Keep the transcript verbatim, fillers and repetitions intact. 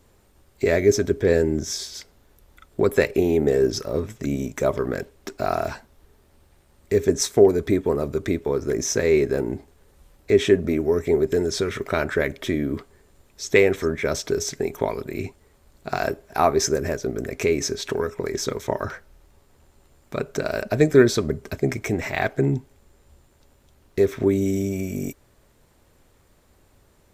Yeah, I guess it depends what the aim is of the government. Uh, if it's for the people and of the people, as they say, then it should be working within the social contract to stand for justice and equality. Uh, obviously, that hasn't been the case historically so far. But uh, I think there's some. I think it can happen if we